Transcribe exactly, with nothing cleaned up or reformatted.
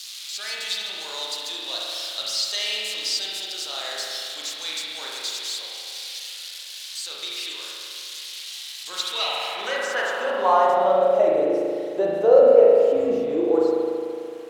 Strangers in the world to do what? Abstain from sinful desires which wage war against your soul. So be pure. Verse twelve. Live such good lives among the pagans that though they accuse you or